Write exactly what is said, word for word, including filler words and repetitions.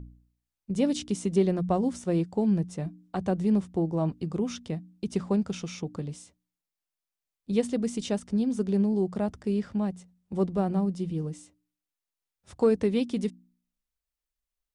Девочки сидели на полу в своей комнате, отодвинув по углам игрушки, и тихонько шушукались. Если бы сейчас к ним заглянула украдкой их мать, вот бы она удивилась. В кои-то веки дев...